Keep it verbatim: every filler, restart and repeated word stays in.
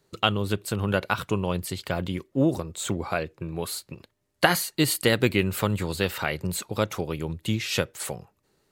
anno siebzehnhundertachtundneunzig gar die Ohren zuhalten mussten. Das ist der Beginn von Joseph Haydns Oratorium Die Schöpfung.